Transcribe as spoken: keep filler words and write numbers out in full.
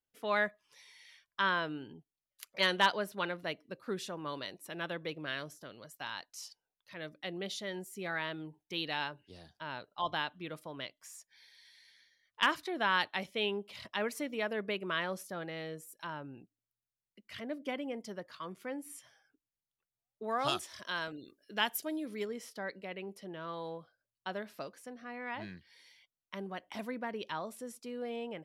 for. Um, and that was one of like the crucial moments. Another big milestone was that kind of admissions, C R M, data, yeah. uh, all that beautiful mix. After that, I think I would say the other big milestone is um, kind of getting into the conference world. Huh. Um, that's when you really start getting to know other folks in higher ed mm. and what everybody else is doing and